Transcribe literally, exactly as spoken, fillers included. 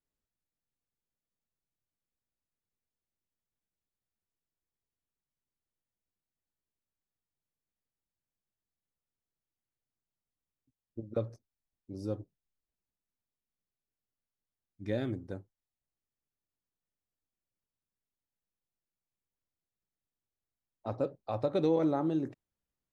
بالظبط. بالظبط. جامد ده. أعت- اعتقد هو اللي عامل